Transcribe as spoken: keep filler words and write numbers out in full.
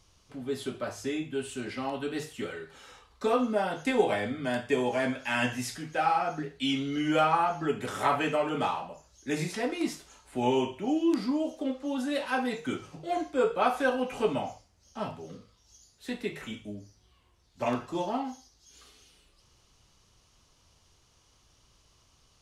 pouvait se passer de ce genre de bestiole. Comme un théorème, un théorème indiscutable, immuable, gravé dans le marbre. Les islamistes, faut toujours composer avec eux. On ne peut pas faire autrement. Ah bon? C'est écrit où? Dans le Coran?